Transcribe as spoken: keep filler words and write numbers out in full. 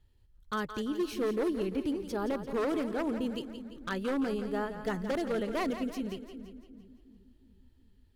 ఆ టీవీ షోలో ఎడిటింగ్ చాలా ఘోరంగా ఉండింది. అయోమయంగా, గందరగోళంగా అనిపించింది.